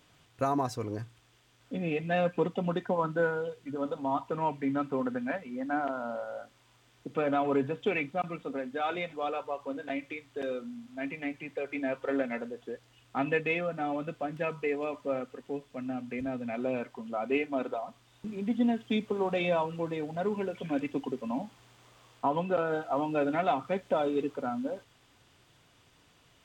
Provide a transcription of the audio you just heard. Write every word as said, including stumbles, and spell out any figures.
ராமா சொல்லுங்க. இது என்ன பொறுத்த முடிக்க வந்து இது வந்து மாத்தணும் அப்படின்னு தான் தோணுதுங்க. ஏன்னா இப்ப நான் ஒரு ஜஸ்ட் ஒரு எக்ஸாம்பிள் சொல்றேன். ஜாலியன் வாலாபாக் வந்து நைன்டீன்த் நைன்டீன் நைன்டி தேர்ட்டீன் ஏப்ரல்ல நடந்துச்சு. அந்த டேவை நான் வந்து பஞ்சாப் டேவா ப்ரப்போஸ் பண்ணேன் அப்படின்னா அது நல்லா இருக்குங்களா? அதே மாதிரிதான் இண்டிஜினஸ் பீப்புளுடைய அவங்களுடைய உணர்வுகளுக்கு மதிப்பு கொடுக்கணும். அவங்க அவங்க அதனால அஃபெக்ட் ஆகி இருக்கிறாங்க.